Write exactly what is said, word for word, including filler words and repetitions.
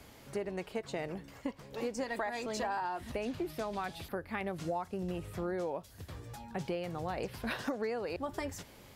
did in the kitchen. You did a great job. Thank you so much for kind of walking me through a day in the life, really. Well, thanks.